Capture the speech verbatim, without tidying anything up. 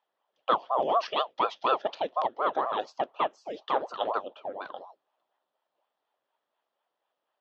Auf einmal schlägt der stellvertretende Bürgermeister plötzlich ganz andere Töne an.